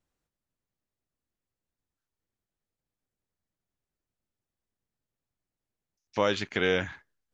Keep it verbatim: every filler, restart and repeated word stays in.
Pode crer.